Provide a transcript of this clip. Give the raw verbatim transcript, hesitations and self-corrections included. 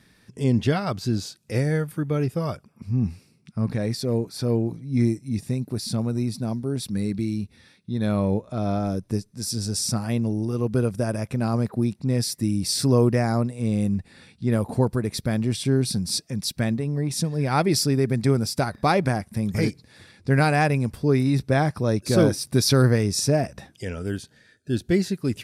in jobs as everybody thought. Hmm. Okay, so so you you think with some of these numbers, maybe, you know, uh, this this is a sign a little bit of that economic weakness, the slowdown in, you know, corporate expenditures and and spending recently. Obviously, they've been doing the stock buyback thing, but hey, they're not adding employees back like so, uh, the surveys said. You know, there's there's basically